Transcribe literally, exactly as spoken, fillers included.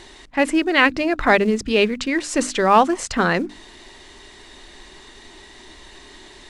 Has he been acting a part in his behavior to your sister all this time?